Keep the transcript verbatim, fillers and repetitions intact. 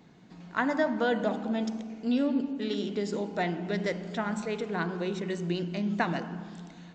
Another Word document, newly it is opened with the translated language, it has been in Tamil.